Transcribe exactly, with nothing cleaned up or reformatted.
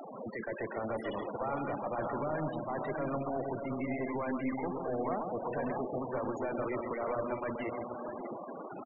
okuteekateekanga bino kubanga abantu bangi baateekangamu okujingirira ebiwandiiko oba okutandika okubuzaabuza nga beefula abannamagye